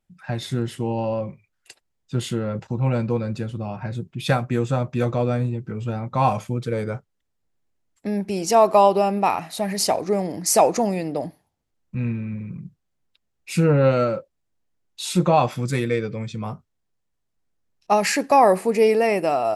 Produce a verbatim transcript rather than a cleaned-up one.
还是说就是普通人都能接触到，还是像比如说比较高端一些，比如说像高尔夫之类的？嗯，比较高端吧，算是小众小众运动。嗯，是是高尔夫这一类的东西吗？啊，是高尔夫这一类的，